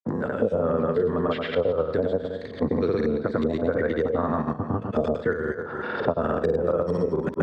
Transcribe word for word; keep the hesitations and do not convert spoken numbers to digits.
uh, very much uh, including something that I did um, after uh, the movement.